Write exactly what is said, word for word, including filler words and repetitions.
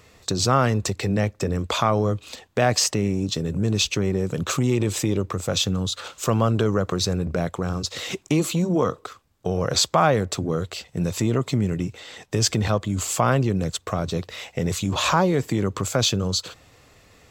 designed to connect and empower backstage and administrative and creative theater professionals from underrepresented backgrounds. If you work or aspire to work in the theater community, this can help you find your next project. And if you hire theater professionals,